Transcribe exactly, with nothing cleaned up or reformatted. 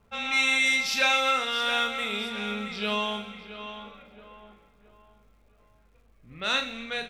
میشم اینجا من